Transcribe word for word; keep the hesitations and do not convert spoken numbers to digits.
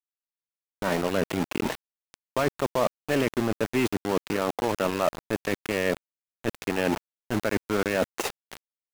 näin oletinkin. Vaikkapa neljäkymmentäviisivuotiaan kohdalla se tekee hetkinen ympäripyöriät